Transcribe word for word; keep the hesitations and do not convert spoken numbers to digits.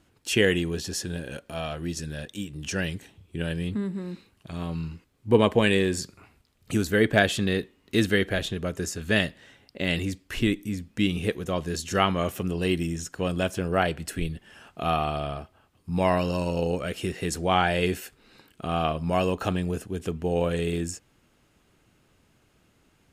charity was just a uh, reason to eat and drink. You know what I mean? Mm-hmm. Um, but my point is, he was very passionate, is very passionate about this event. And he's he's being hit with all this drama from the ladies going left and right between uh, Marlo, like his, his wife, uh, Marlo coming with, with the boys.